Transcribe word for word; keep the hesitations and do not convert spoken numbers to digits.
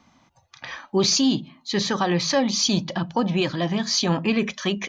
Aussi, ce sera le seul site à produire la version électrique